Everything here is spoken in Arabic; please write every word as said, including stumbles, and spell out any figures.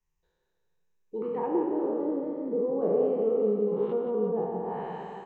وبيتعامل بقى قدام الناس اللي هو ايه، الراجل المحترم بقى.